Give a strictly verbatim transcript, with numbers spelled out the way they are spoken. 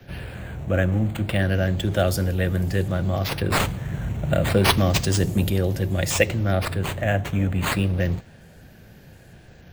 But I moved to Canada in two thousand eleven, did my master's, uh, first master's at McGill, did my second master's at U B C, and then